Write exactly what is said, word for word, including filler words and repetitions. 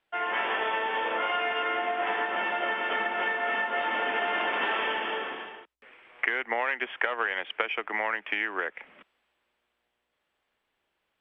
Good morning, Discovery, and a special good morning to you, Rick.